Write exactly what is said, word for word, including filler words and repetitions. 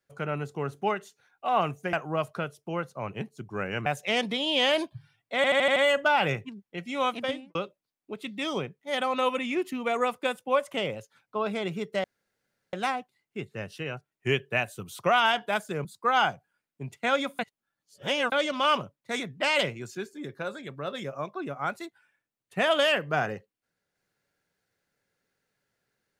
Cut underscore sports on Facebook, Rough Cut Sports on Instagram. And then everybody, if you're on Facebook, what you doing? Head on over to YouTube at Rough Cut Sportscast. Go ahead and hit that like, hit that share, hit that subscribe. That's it, subscribe. And tell your friends, tell your mama, tell your daddy, your sister, your cousin, your brother, your uncle, your auntie. Tell everybody.